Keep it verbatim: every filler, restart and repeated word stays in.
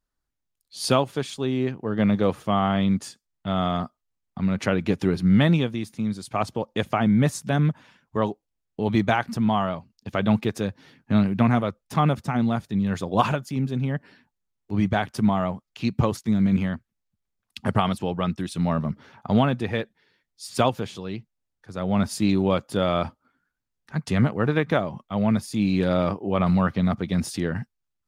Selfishly, we're going to go find, uh, I'm going to try to get through as many of these teams as possible. If I miss them, we'll, we'll be back tomorrow. If I don't get to, you know, we don't have a ton of time left and there's a lot of teams in here, we'll be back tomorrow. Keep posting them in here. I promise we'll run through some more of them. I wanted to hit selfishly because I want to see what, uh, God damn it, where did it go? I want to see uh, what I'm working up against here.